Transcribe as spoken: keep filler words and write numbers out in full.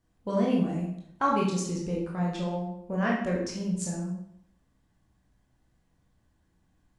Well, anyway, I'll be just as big, cried Joel, when I'm thirteen, so.